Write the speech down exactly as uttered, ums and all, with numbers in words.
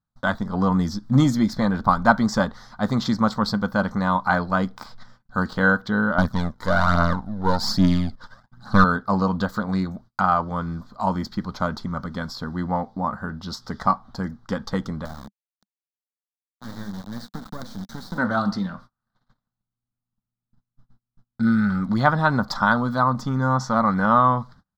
I think a little needs needs to be expanded upon. That being said, I think she's much more sympathetic now. I like her character. I think uh, we'll see her a little differently uh, when all these people try to team up against her. We won't want her just to co- to get taken down. Next quick question: Tristan or Valentino? Mm, we haven't had enough time with Valentino, so I don't know.